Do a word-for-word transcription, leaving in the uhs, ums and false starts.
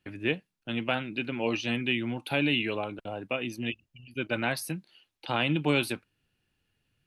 evde. Hani ben dedim orijinalinde yumurtayla yiyorlar galiba. İzmir'e gittiğimizde denersin. Tahinli boyoz